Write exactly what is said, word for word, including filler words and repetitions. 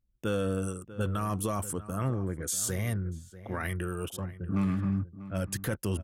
the the knobs off with, I don't know, like a sand grinder or something, mm-hmm. uh, to cut those